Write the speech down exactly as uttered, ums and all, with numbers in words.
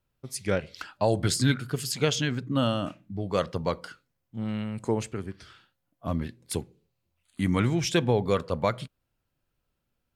цигари. А обясни ли какъв е сегашният вид на Булгар табак? М- какво имаш предвид? Ами, цо, има ли въобще Булгар табак?